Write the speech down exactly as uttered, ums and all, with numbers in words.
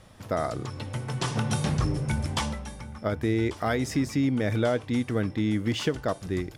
ਤਾਲ। ਅਤੇ ਆਈ ਸੀ ਸੀ ਮਹਿਲਾ ਟੀ ਟਵੈਂਟੀ ਵਿਸ਼ਵ ਕੱਪ ਦੇ